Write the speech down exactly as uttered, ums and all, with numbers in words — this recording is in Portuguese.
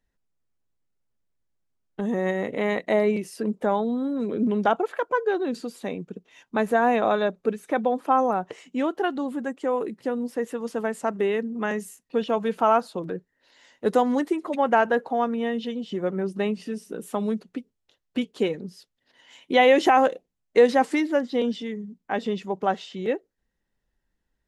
É, é, é isso. Então, não dá para ficar pagando isso sempre. Mas, ai, olha, por isso que é bom falar. E outra dúvida que eu, que eu não sei se você vai saber, mas que eu já ouvi falar sobre. Eu estou muito incomodada com a minha gengiva. Meus dentes são muito pe- pequenos. E aí eu já, eu já fiz a gengi, a gengivoplastia.